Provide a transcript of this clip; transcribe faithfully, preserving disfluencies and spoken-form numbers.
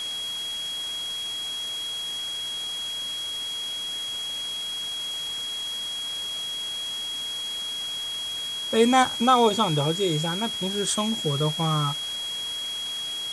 哎，那那我想了解一下，那平时生活的话。